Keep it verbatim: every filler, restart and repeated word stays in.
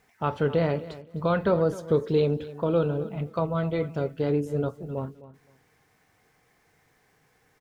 After that, Gonta was proclaimed colonel and commanded the garrison of Uman.